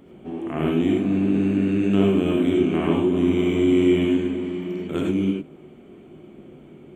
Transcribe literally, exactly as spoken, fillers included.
عن النبأ العظيم.